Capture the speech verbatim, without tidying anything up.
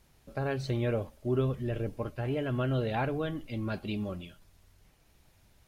Si derrotara al Señor Oscuro, le reportaría la mano de Arwen en matrimonio.